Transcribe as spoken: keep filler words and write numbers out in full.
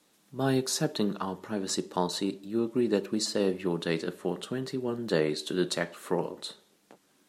By accepting our privacy policy, you agree that we save your data for twenty-one days to detect fraud.